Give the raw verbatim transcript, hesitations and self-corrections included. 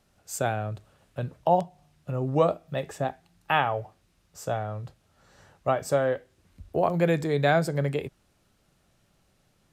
sound. An O and a W makes a ow sound. Right, so what I'm going to do now is I'm going to get